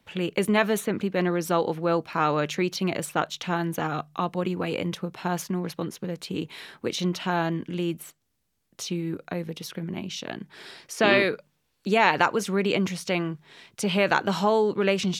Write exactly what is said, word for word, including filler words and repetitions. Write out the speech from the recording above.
It's never simply been a result of willpower. Treating it as such turns out our body weight into a personal responsibility, which in turn leads to over-discrimination. So, mm. yeah, that was really interesting to hear that. The whole relationship